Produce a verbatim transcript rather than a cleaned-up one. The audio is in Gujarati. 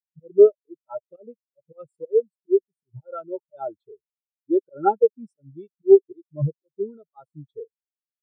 ધર્મ એ તાત્કાલિક અથવા સ્વયંસ્ફૂર્ત સુધારાનો ખ્યાલ છે, જે કર્ણાટકી સંગીતનું એક મહત્વપૂર્ણ પાસું છે.